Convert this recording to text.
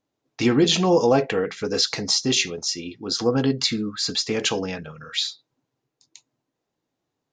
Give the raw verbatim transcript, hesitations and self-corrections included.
The original electorate for this constituency was limited to substantial landowners.